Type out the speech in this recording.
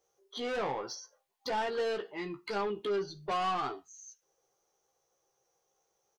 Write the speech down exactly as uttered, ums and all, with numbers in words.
Chaos, Tyler encounters Barnes.